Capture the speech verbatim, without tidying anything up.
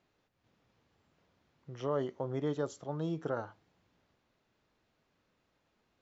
джой умереть от страны икра